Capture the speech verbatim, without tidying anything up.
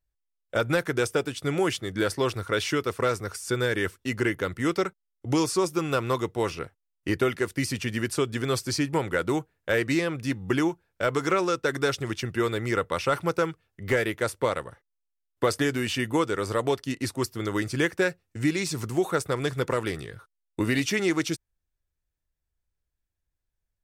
Однако достаточно мощный для сложных расчетов разных сценариев игры компьютер был создан намного позже. И только в тысяча девятьсот девяносто седьмом году ай би эм Deep Blue обыграла тогдашнего чемпиона мира по шахматам Гарри Каспарова. В последующие годы разработки искусственного интеллекта велись в двух основных направлениях: увеличение вычислительной